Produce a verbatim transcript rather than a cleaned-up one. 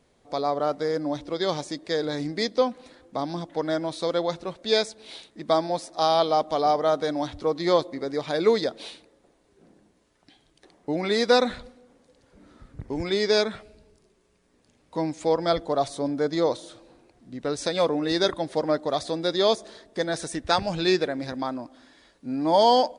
Palabra de nuestro Dios, así que les invito, vamos a ponernos sobre vuestros pies y vamos a la palabra de nuestro Dios. Vive Dios, aleluya. Un líder, un líder conforme al corazón de Dios. Vive el Señor, un líder conforme al corazón de Dios, que necesitamos líderes, mis hermanos. No